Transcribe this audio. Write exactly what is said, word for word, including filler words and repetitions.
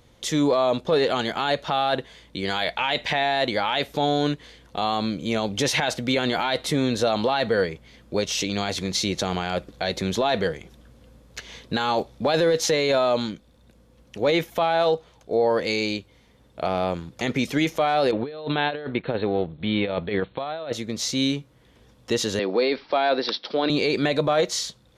to um, put it on your iPod, you know, your iPad, your iPhone. Um, you know, just has to be on your iTunes um, library, which, you know, as you can see, it's on my iTunes library. Now, whether it's a um, WAV file or a um, M P three file, it will matter because it will be a bigger file. As you can see, this is a WAV file. This is twenty-eight megabytes.